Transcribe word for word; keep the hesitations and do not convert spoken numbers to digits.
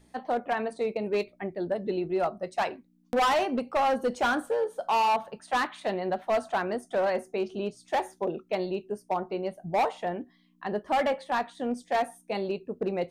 third trimester, you can wait until the delivery of the child. Why? Because the chances of extraction in the first trimester, especially stressful, can lead to spontaneous abortion, and the third extraction stress can lead to premature